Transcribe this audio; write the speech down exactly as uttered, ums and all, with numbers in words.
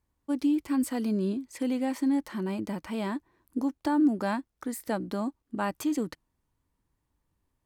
अवधि थानसालिनि सोलिगासिनो थानाय दाथाया गुप्ता मुगा, खृष्टाब्द बाथि जौथाइ।